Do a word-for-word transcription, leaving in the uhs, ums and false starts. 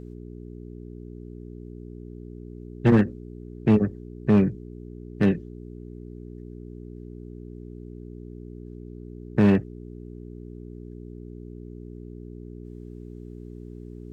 हुँ, हुँ, हुँ, हुँ, हुँ।